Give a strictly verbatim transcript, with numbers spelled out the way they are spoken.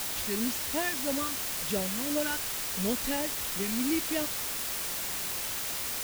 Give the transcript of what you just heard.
işlerimiz her zaman canlı olarak noter ve milli piyango